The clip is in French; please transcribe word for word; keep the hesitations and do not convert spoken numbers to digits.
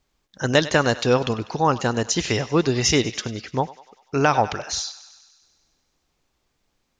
Un alternateur dont le courant alternatif est redressé électroniquement la remplace.